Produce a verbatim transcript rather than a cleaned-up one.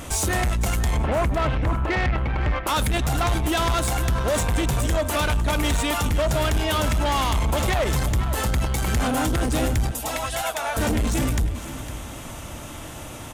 On va choquer avec l'ambiance au studio Baraka Music. On est en joie. Ok. Baraka Music.